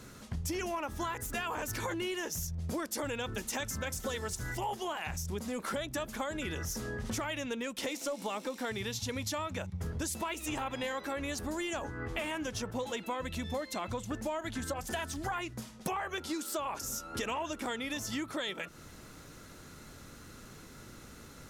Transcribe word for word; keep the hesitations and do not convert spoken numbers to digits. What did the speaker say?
Tijuana Flats now has carnitas! We're turning up the Tex-Mex flavors full blast with new cranked-up carnitas. Try it in the new Queso Blanco Carnitas Chimichanga, the Spicy Habanero Carnitas Burrito, and the Chipotle Barbecue Pork Tacos with barbecue sauce. That's right! Barbecue sauce! Get all the carnitas you crave it.